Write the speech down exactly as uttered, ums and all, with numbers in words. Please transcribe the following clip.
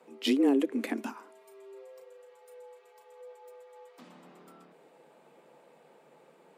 Gina Lückenkämper.